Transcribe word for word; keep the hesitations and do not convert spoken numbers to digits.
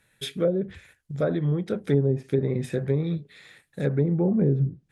Acho que vale vale muito a pena a experiência, é bem é bem bom mesmo.